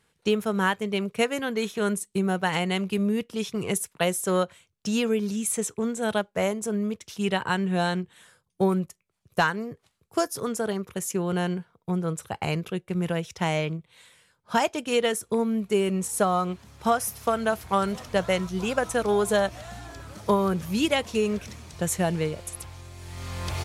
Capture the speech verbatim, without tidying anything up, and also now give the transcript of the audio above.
dem Format, in dem Kevin und ich uns immer bei einem gemütlichen Espresso die Releases unserer Bands und Mitglieder anhören und dann kurz unsere Impressionen und unsere Eindrücke mit euch teilen. Heute geht es um den Song Post von der Front der Band Leberzirrhose und wie der klingt, das hören wir jetzt.